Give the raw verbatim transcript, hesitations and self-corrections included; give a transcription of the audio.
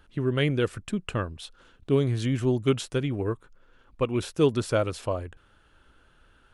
He remained there for two terms, doing his usual good steady work, but was still dissatisfied.